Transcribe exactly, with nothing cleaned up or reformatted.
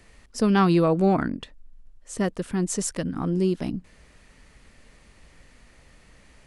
"So now you are warned," said the Franciscan on leaving.